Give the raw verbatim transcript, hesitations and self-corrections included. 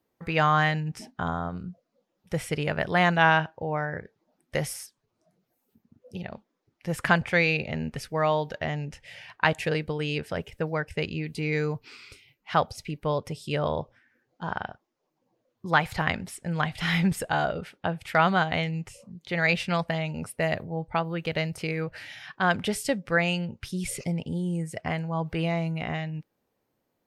beyond um, the city of Atlanta or this, you know, this country and this world. And I truly believe like the work that you do helps people to heal uh, lifetimes and lifetimes of, of trauma and generational things that we'll probably get into, um, just to bring peace and ease and well-being and